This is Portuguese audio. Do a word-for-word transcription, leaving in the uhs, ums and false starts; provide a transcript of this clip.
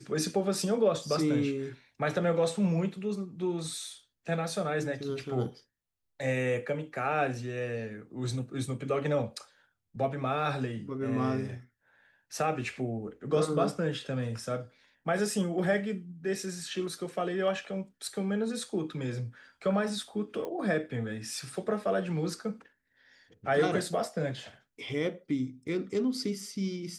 esse povo assim eu gosto bastante. Sim, Mas também eu gosto muito dos, dos internacionais, né? Que, tipo, internacionais. é Kamikaze, é o Snoop, o Snoop Dogg, não. Bob Marley, Bob Marley. é, sabe? Tipo, eu gosto Aham. bastante também, sabe? Mas assim, o reggae desses estilos que eu falei, eu acho que é um dos que eu menos escuto mesmo. O que eu mais escuto é o rap, velho. Se for pra falar de música, aí eu conheço Cara, bastante. rap, eu, eu não sei se